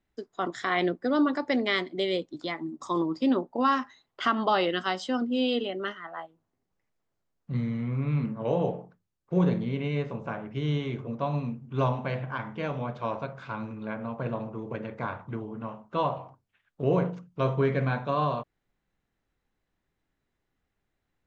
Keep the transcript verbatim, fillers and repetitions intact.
สึกผ่อนคลายหนูก็ว่ามันก็เป็นงานอดิเรกอีกอย่างหนึ่งของหนูที่หนูก็ว่าทำบ่อยอยู่นะคะช่วงที่เรียนมหาลัยอืมโอ้พูดอย่างนี้นี่สงสัยพี่คงต้องลองไปอ่างแก้วมอชอสักครั้งแล้วเนาะไปลองดูบรรยากาศดูเนาะก็โอ้ยเราคุยกันมาก็